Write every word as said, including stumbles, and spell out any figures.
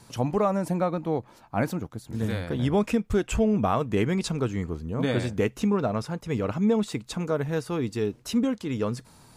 전부라는 생각은 또 안 했으면 좋겠습니다. 네. 그러니까 네. 이번 캠프에 총 사십사 명이 참가 중이거든요. 네. 그래서 네 팀으로 나눠서 한 팀에 열한 명씩 참가를 해서 이제 팀별끼리 연습